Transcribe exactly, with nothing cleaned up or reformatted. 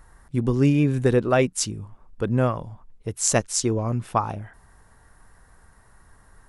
You believe that it lights you, but no, it sets you on fire.